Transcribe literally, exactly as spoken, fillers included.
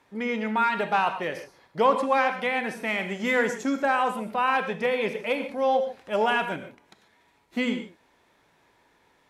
me in your mind about this. Go to Afghanistan. The year is two thousand five. The day is April eleventh. He